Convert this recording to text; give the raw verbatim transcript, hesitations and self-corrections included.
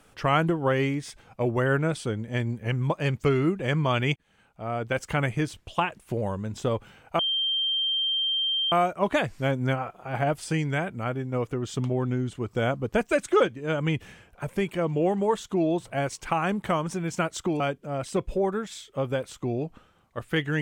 trying to raise awareness and, and, and, and food and money. Uh, that's kind of his platform. And so, uh, uh, okay, now, I have seen that, and I didn't know if there was some more news with that, but that's, that's good. I mean, I think uh, more and more schools, as time comes, and it's not school, but uh, supporters of that school are figuring